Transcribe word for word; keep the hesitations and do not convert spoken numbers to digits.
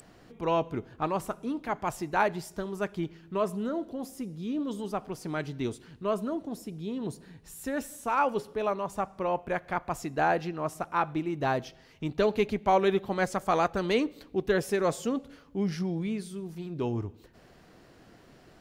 próprio, a nossa incapacidade, estamos aqui. Nós não conseguimos nos aproximar de Deus. Nós não conseguimos ser salvos pela nossa própria capacidade, nossa habilidade. Então, o que que Paulo ele começa a falar também? O terceiro assunto, o juízo vindouro.